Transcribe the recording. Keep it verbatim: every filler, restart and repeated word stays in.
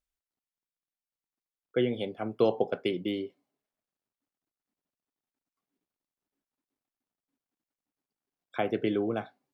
ก็ยังเห็นทำตัวปกติดีใครจะไปรู้ล่ะ